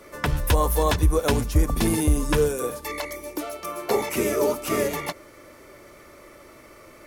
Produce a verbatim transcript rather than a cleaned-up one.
Fun, fun, people, and we dripping, yeah. Okay, okay.